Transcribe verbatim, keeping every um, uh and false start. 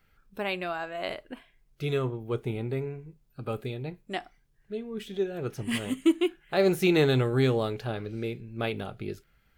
but I know of it. Do you know what the ending, about the ending? No. Maybe we should do that at some point. I haven't seen it in a real long time. It may, might not be as